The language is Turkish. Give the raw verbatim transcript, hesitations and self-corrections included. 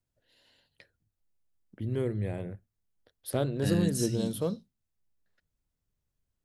Bilmiyorum yani. Sen ne zaman Evet. izledin en son?